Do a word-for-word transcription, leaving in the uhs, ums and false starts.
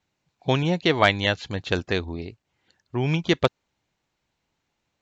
कोनिया के वाइनयार्ड्स में चलते हुए रूमी के